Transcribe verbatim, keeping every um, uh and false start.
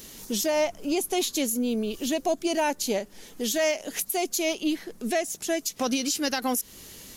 że jesteście z nimi, że popieracie, że chcecie ich wesprzeć. Podjęliśmy taką